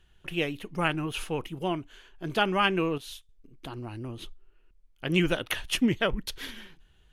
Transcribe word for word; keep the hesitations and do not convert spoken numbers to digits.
forty-eight, Rhinos forty-one. And Dan Rhinos... Dan Rhinos... I knew that'd catch me out.